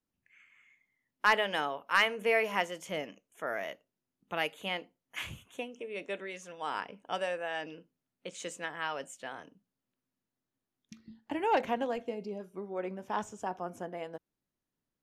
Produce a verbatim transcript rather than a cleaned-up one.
I don't know. I'm very hesitant for it, but I can't I can't give you a good reason why, other than it's just not how it's done. I don't know. I kind of like the idea of rewarding the fastest app on Sunday and the